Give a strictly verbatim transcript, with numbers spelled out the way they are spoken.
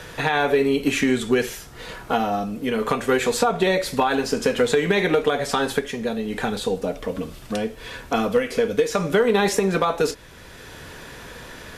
have any issues with um, you know, controversial subjects, violence, et cetera. So you make it look like a science fiction gun and you kind of solve that problem, right? Uh, very clever. There's some very nice things about this.